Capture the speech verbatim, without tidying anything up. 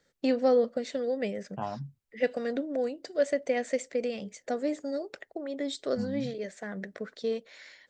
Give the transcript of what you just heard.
E o valor continua o mesmo. Tá. Eu recomendo muito você ter essa experiência, talvez não pra comida de todos os Uhum. dias, sabe, porque